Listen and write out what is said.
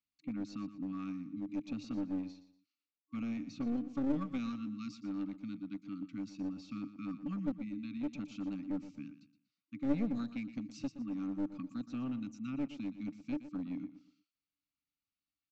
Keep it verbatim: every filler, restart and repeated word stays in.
asking himself why. We'll get to some of these. But I, so for more valid and less valid, I kind of did a contrasting list. So uh, one would be, and Eddie, you touched on that, your fit. Like, are you working consistently out of your comfort zone and it's not actually a good fit for you?